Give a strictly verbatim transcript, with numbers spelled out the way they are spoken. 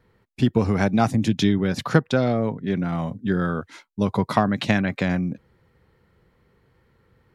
people who had nothing to do with crypto, you know, your local car mechanic. And